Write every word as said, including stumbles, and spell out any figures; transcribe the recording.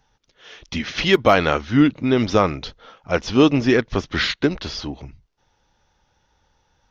Die Vierbeiner wühlten im Sand, als würden sie etwas Bestimmtes suchen.